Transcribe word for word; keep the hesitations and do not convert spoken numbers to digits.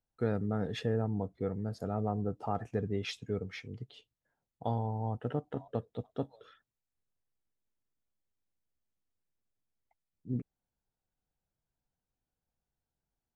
Ee, Ben şeyden bakıyorum. Mesela ben de tarihleri değiştiriyorum şimdilik. Aa, tat tat tat tat tat tat.